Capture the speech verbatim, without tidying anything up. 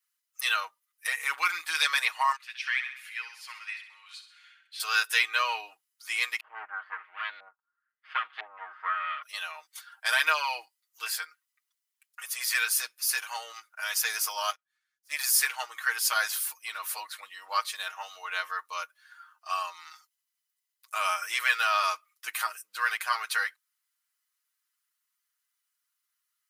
you know, it, it wouldn't do them any harm to train and feel some of these moves so that they know the indicators of when something is, uh, you know, and I know, listen, it's easy to sit sit home, and I say this a lot, it's easy to sit home and criticize, you know, folks when you're watching at home or whatever, but um, uh, even uh, the during the commentary,